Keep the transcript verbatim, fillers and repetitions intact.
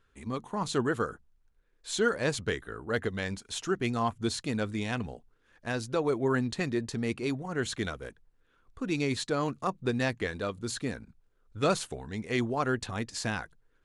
across a river. Sir S. Baker recommends stripping off the skin of the animal, as though it were intended to make a water skin of it, putting a stone up the neck end of the skin, thus forming a watertight sack,